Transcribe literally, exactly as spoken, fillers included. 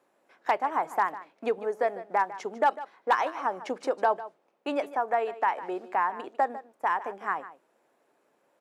Khai thác hải sản, nhiều ngư dân đang trúng đậm, lãi hàng chục triệu đồng. Ghi nhận sau đây tại bến cá Mỹ Tân, xã Thanh Hải.